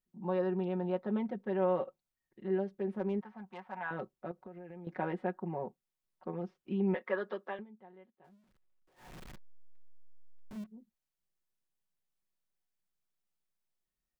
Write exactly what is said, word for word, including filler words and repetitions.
voy a dormir inmediatamente, pero los pensamientos empiezan a, a correr en mi cabeza como, como, s- y me quedo totalmente alerta. Ujú.